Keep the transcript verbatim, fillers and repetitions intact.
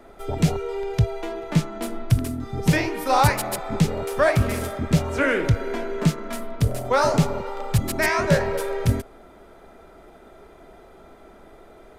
Seems like breaking through. Well, now that